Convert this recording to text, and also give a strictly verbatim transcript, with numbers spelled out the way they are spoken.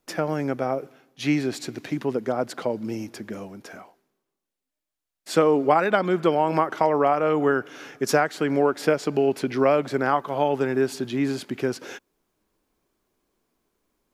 telling about Jesus to the people that God's called me to go and tell. So why did I move to Longmont, Colorado, where it's actually more accessible to drugs and alcohol than it is to Jesus? Because